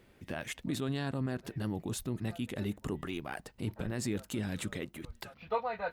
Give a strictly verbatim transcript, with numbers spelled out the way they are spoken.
Bizonyára, mert nem okoztunk nekik elég problémát. Éppen ezért kiáltjuk együtt.